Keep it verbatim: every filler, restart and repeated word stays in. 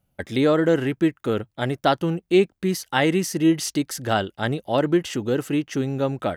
फाटली order repeat कर आनी तातूंत एक पीस आयरीस रीड स्टिक्स घाल आनी orbit sugar free chewing gum काड.